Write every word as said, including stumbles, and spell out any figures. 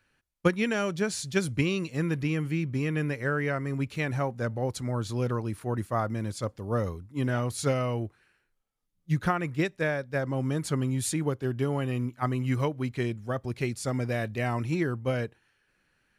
But, you know, just just being in the D M V, being in the area, I mean, we can't help that Baltimore is literally forty-five minutes up the road, you know, so you kind of get that that momentum and you see what they're doing. And I mean, you hope we could replicate some of that down here. But